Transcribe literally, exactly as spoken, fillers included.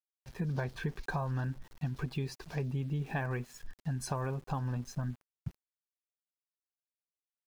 Directed by Trip Cullman and produced by Dee Dee Harris and Sorrell Tomlinson.